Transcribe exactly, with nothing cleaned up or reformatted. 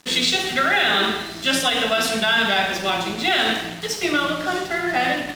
She shifted around, just like the Western Diamondback was watching Jim. This female would kind of turn her head